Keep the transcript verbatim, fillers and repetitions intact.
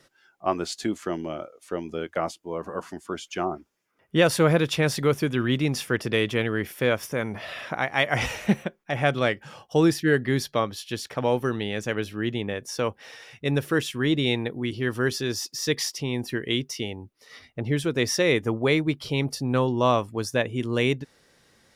on this too from uh, from the Gospel or, or from First John. Yeah, so I had a chance to go through the readings for today, January fifth, and I I, I had like Holy Spirit goosebumps just come over me as I was reading it. So in the first reading, we hear verses sixteen through eighteen, and here's what they say. The way we came to know love was that he laid